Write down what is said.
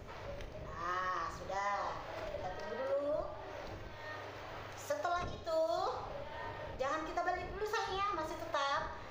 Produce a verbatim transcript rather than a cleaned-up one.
Nah, sudah. Kita tunggu dulu. Setelah itu, jangan kita balik dulu sayang ya, masih tetap